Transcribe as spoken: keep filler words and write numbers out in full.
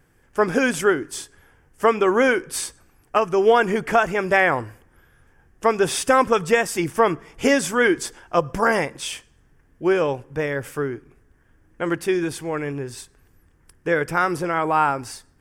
From whose roots? From the roots of the one who cut him down. From the stump of Jesse, from his roots, a branch will bear fruit. Number two this morning is there are times in our lives